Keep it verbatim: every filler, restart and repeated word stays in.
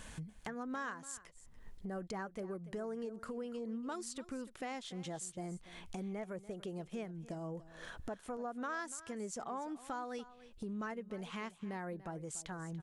and La Masque. No doubt they were billing and cooing in most approved fashion just then, and never thinking of him, though. But for La Masque and his own folly, he might have been half married by this time.